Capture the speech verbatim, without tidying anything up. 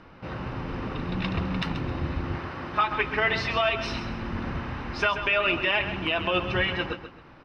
Cockpit courtesy lights, self-bailing deck. You have both trains at the